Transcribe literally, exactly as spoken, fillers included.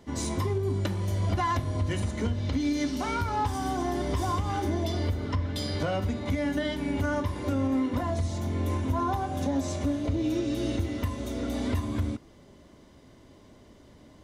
That this could be my darling, the beginning of the rest of destiny.